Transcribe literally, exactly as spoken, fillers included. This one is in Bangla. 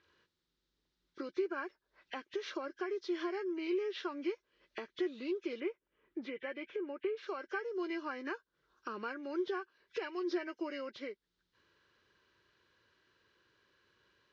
প্রতিবার একটা সরকারি চেহারার মেইলের সঙ্গে একটা লিঙ্ক এলে, যেটা দেখে মোটেই সরকারি মনে হয় না, আমার মনটা কেমন যেন করে ওঠে।